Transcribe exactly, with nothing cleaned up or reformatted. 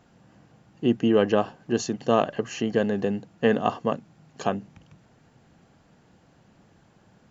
A P Rajah, Jacintha Abisheganaden and Ahmad Khan.